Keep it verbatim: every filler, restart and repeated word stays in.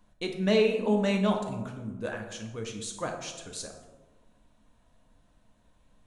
It may or may not include the action where she scratched herself.